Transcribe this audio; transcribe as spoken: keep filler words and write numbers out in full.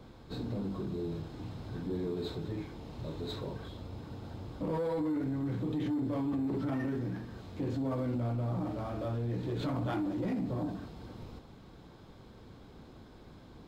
Simpatico del diario de Scottish, of the Scots. Oh, le Scottish un po' un grande che suava la la la la sessanta anni, eh?